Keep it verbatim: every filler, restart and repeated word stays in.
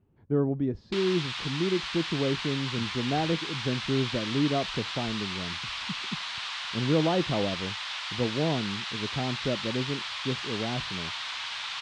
There will be a series of comedic situations and dramatic adventures that lead up to finding them. In real life, however, the one is a concept that isn't just irrational.